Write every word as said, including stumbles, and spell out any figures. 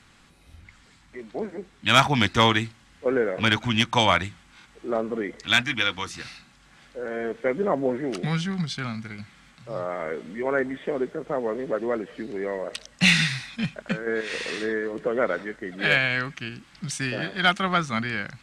Ya va come tori. Me le cugni kowari. Landry. Landry bien la bossia. Euh, Ferdinand, bonjour. Bonjour, monsieur Landry. Euh, on a une émission de quatre cents vingt, on va le suivre. Euh, les autorités radio qui dit. Eh, ok. C'est, il a trois ans derrière.